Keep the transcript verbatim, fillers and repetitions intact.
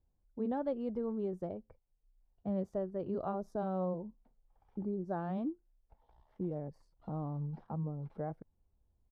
we know that you do music, and it says that you also design. Yes, um, I'm a graphic